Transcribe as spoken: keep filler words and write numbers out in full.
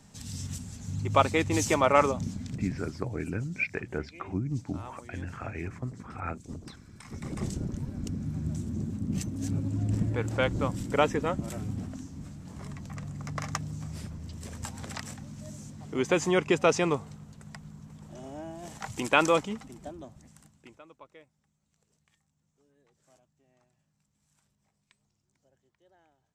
¿Y para qué tienes que amarrarlo? Dieser Säulen stellt das Grünbuch eine Reihe von Fragen. Perfecto. Gracias, ¿eh? ¿Y usted, señor, qué está haciendo? ¿Pintando aquí? Pintando. ¿Pintando para qué?